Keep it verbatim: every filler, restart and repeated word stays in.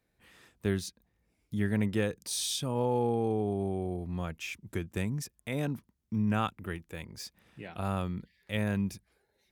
There's, you're going to get so much good things and not great things. Yeah. Um, and